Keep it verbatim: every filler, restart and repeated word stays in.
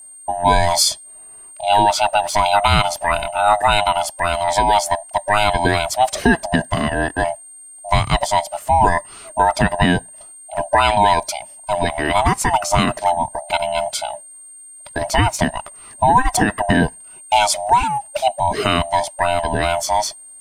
Yes. You was up saying your dad is praying, or your granddad is praying. There's always the, the brand alliance. We've talked about that or, or, the episodes before, where we talked about, you know, brand loyalty and whatnot, and that's exactly what we're getting into. Fantastic. What we're going to talk about is when people have those brand alliances,